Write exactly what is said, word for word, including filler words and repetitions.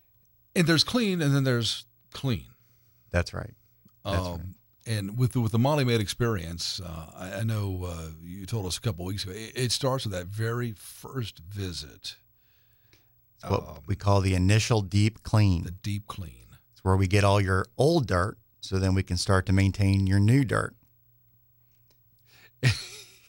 And there's clean, and then there's clean. That's right. That's um, right. And with the, with the Molly Maid experience, uh, I, I know uh, you told us a couple of weeks ago, it, it starts with that very first visit. It's what um, we call the initial deep clean. The deep clean. It's where we get all your old dirt, so then we can start to maintain your new dirt.